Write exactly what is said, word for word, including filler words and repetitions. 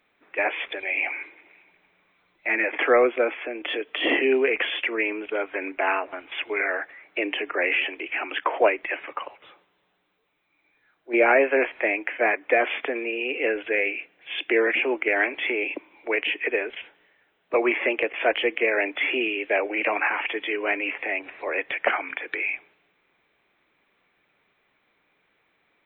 destiny. And it throws us into two extremes of imbalance where integration becomes quite difficult. We either think that destiny is a spiritual guarantee, which it is, but we think it's such a guarantee that we don't have to do anything for it to come to be.